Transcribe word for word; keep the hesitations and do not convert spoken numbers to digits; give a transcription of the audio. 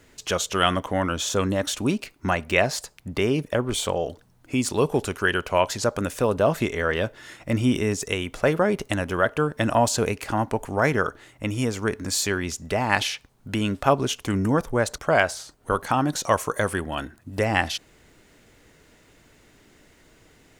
It's just around the corner. So next week, my guest, Dave Ebersole. He's local to Creator Talks. He's up in the Philadelphia area, and he is a playwright and a director and also a comic book writer. And he has written the series Dash, being published through Northwest Press, where comics are for everyone. Dash.